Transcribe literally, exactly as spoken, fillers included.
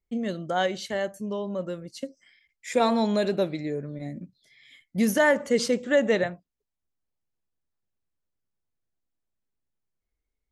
bilmiyordum daha iş hayatında olmadığım için. Şu an onları da biliyorum yani. Güzel, teşekkür ederim.